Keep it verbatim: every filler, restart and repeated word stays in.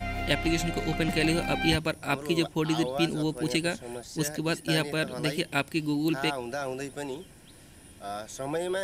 Application को open कर लेगा। अब यहाँ पर आपकी जो फोर डिजिट पिन वो पूछेगा। उसके बाद यहाँ पर देखिए आपकी गूगल पे